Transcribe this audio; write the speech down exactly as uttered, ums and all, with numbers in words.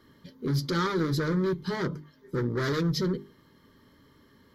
is Darla's only pub from Wellington